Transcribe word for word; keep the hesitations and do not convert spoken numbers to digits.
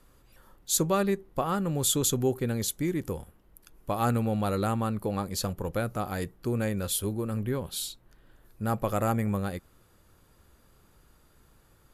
Subalit, paano mo susubukin ang Espiritu? Paano mo malalaman kung ang isang propeta ay tunay na sugo ng Diyos? Napakaraming mga